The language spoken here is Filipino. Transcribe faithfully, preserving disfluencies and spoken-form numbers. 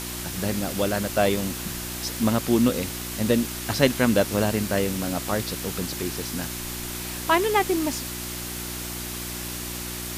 At dahil nga wala na tayong mga puno eh. And then aside from that, wala rin tayong mga parks at open spaces na. Paano natin mas